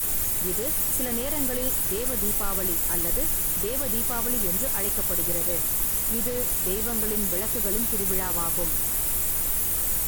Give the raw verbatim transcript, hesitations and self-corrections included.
இது சில நேரங்களில் தேவ தீபாவளி அல்லது தேவ தீபாவளி என்று அழைக்கப்படுகிறது. இது தெய்வங்களின் விளக்குகளின் திருவிழாவாகும்.